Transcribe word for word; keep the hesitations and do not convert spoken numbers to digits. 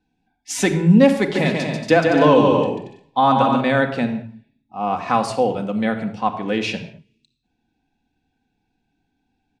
significant debt load on the American uh, household and the American population.